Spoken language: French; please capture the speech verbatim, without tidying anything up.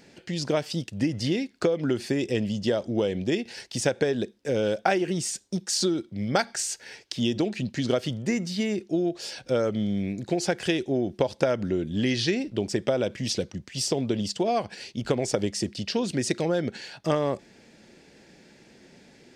puce graphique dédiée, comme le fait Nvidia ou A M D, qui s'appelle euh, Iris X E Max, qui est donc une puce graphique dédiée au, euh, consacrée aux portables légers. Donc c'est pas la puce la plus puissante de l'histoire. Il commence avec ces petites choses, mais c'est quand même un